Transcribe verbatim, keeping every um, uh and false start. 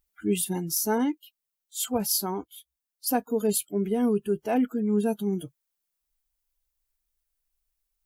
plus vingt-cinq, soixante, ça correspond bien au total que nous attendons.